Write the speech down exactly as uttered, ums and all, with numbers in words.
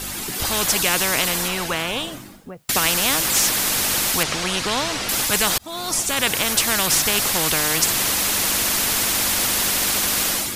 pull together in a new way with finance, with legal, with a whole set of internal stakeholders